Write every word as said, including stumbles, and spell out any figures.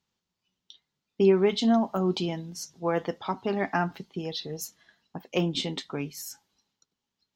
The original Odeons were the popular amphitheatres of ancient Greece.